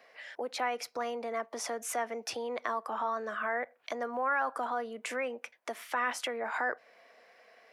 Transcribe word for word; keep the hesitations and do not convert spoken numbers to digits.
which I explained in episode seventeen, Alcohol in the Heart. And the more alcohol you drink, the faster your heart